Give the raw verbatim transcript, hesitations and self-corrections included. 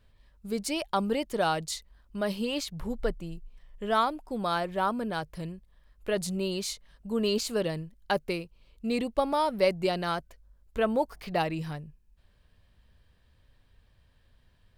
ਵਿਜੈ ਅਮ੍ਰਿਤਰਾਜ, ਮਹੇਸ਼ ਭੂਪਤੀ, ਰਾਮਕੁਮਾਰ ਰਾਮਨਾਥਨ, ਪ੍ਰਜਨੇਸ਼ ਗੁਣੇਸ਼ਵਰਨ ਅਤੇ ਨਿਰੂਪਮਾ ਵੈਦਿਆਨਾਥਨ ਪ੍ਰਮੁੱਖ ਖਿਡਾਰੀ ਹਨ।